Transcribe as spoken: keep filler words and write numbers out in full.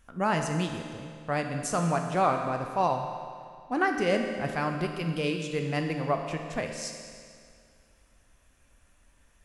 rise immediately, for I had been somewhat jarred by the fall. When I did, I found Dick engaged in mending a ruptured trace.